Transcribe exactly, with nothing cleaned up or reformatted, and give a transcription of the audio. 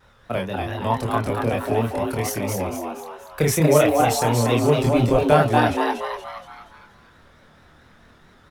del noto cantautore folk Christy Moore. Christy Moore è forse uno dei volti più importanti